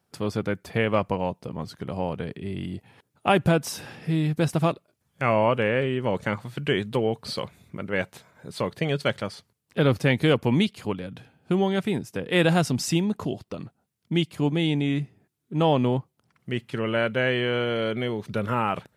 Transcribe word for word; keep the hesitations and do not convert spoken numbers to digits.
för att sätta i tv-apparater. Man skulle ha det i iPads i bästa fall. Ja, det var kanske för dyrt då också. Men du vet, saker och ting utvecklas. Eller tänker jag på micro-L E D. Hur många finns det? Är det här som SIM-korten? Mikro, mini, nano? Micro-L E D är ju nog den här